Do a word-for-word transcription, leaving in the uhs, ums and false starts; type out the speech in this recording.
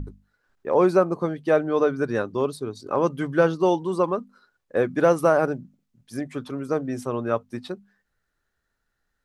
Ya, o yüzden de komik gelmiyor olabilir yani. Doğru söylüyorsun. Ama dublajda olduğu zaman e, biraz daha hani bizim kültürümüzden bir insan onu yaptığı için